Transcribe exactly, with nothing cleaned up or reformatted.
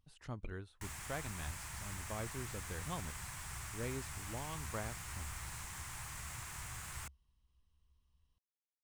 trumpeters with dragon masks on the visors of their helmets raised long brass trumpets.